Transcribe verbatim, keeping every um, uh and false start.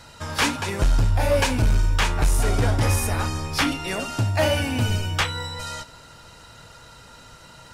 G M A, I say yeah, it's out. G M A.